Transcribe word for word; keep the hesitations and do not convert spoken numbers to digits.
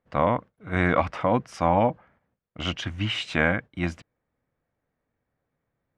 to yy, o to, co rzeczywiście jest